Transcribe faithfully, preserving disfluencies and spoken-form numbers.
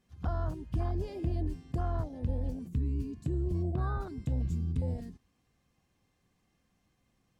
Oh, can you hear me calling? Three, two, one, don't you dare.